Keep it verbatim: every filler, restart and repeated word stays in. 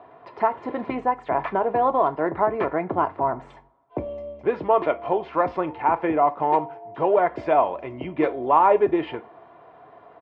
Tax, tip, and fees extra. Not available on third-party ordering platforms. This month at post wrestling cafe dot com, go X L and you get live edition.